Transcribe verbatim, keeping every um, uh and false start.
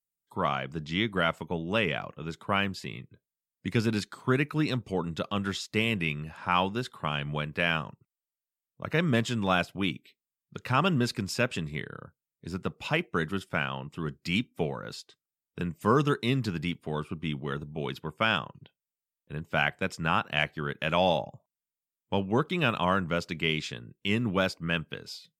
describe the geographical layout of this crime scene, because it is critically important to understanding how this crime went down. Like I mentioned last week, the common misconception here is that the pipe bridge was found through a deep forest, then further into the deep forest would be where the boys were found. And in fact, that's not accurate at all. While working on our investigation in West Memphis,